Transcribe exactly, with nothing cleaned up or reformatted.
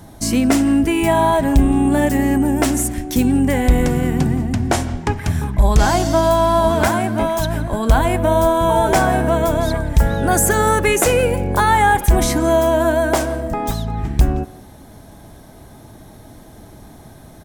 Şimdi yarınlarımız kimde? Olay var, olay var, olay var, olay var. Nasıl bizi ayartmışlar.